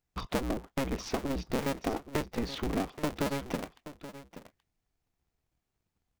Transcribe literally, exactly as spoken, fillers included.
et les services de l'État étaient sous leur autorité.